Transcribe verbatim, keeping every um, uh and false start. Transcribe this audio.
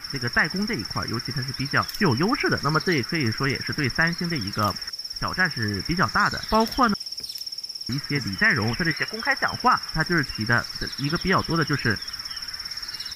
这个代工这一块，尤其它是比较具有优势的。那么这也可以说也是对三星的一个挑战是比较大的。包括呢一些李在镕的这些公开讲话，他就是提的一个比较多的就是